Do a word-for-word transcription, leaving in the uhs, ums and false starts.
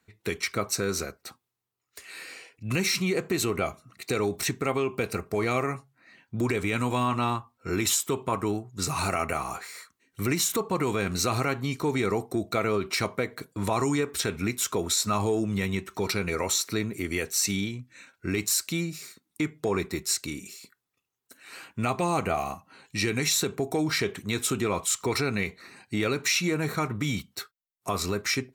tečka cé zet. Dnešní epizoda, kterou připravil Petr Pojar, bude věnována listopadu v zahradách. V listopadovém zahradníkově roku Karel Čapek varuje před lidskou snahou měnit kořeny rostlin i věcí, lidských i politických. Nabádá, že než se pokoušet něco dělat s kořeny, je lepší je nechat být a zlepšit